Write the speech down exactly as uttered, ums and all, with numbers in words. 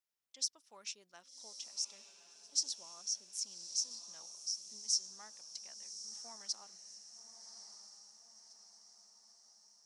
Just before she had left Colchester, Missus Wallace had seen Missus Knowles and Missus Markham together in the former's automobile.